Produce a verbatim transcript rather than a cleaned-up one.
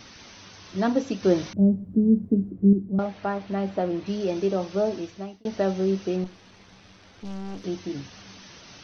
Number sequence S two six eight one five nine seven G and date of birth is nineteenth February twenty eighteen.